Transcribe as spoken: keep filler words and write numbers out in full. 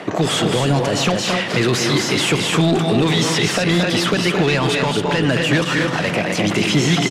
Courses d'orientation, mais aussi et surtout aux novices et familles qui souhaitent découvrir un sport de pleine nature avec activité physique